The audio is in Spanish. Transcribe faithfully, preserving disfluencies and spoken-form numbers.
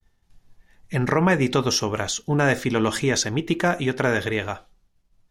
En Roma editó dos obras, una de filología semítica y otra de griega.